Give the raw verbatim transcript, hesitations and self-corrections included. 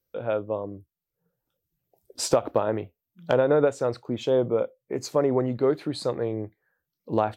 have um, stuck by me. And I know that sounds cliche, but it's funny when you go through something life